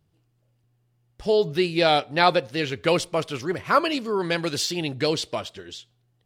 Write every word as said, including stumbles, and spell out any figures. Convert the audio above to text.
pulled the, uh, now that there's a Ghostbusters remake, how many of you remember the scene in Ghostbusters